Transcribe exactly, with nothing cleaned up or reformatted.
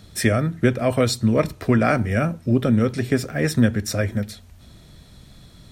Ozean wird auch als Nordpolarmeer oder Nördliches Eismeer bezeichnet.